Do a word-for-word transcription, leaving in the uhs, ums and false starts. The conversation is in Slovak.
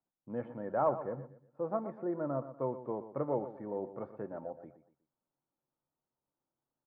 V dnešnej dávke sa zamyslíme nad touto prvou silou prsteňa moci.